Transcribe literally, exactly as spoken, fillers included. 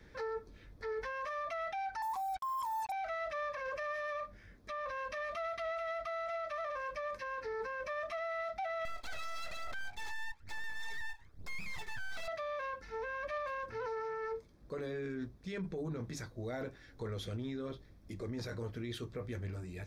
Con el tiempo uno empieza a jugar con los sonidos y comienza a construir sus propias melodías.